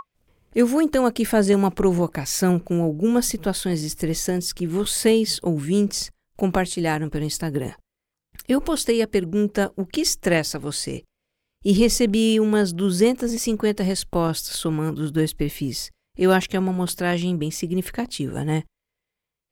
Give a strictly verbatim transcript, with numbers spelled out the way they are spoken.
Eu vou então aqui fazer uma provocação com algumas situações estressantes que vocês, ouvintes, compartilharam pelo Instagram. Eu postei a pergunta "O que estressa você?" e recebi umas duzentas e cinquenta respostas somando os dois perfis. Eu acho que é uma amostragem bem significativa, né?